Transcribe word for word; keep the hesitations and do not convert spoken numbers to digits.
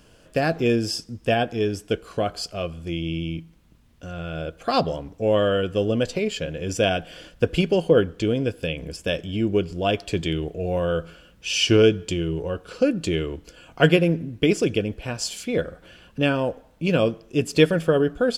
That is that is the crux of the uh, problem, or the limitation, is that the people who are doing the things that you would like to do or should do or could do are getting basically getting past fear. Now, you know, it's different for every person.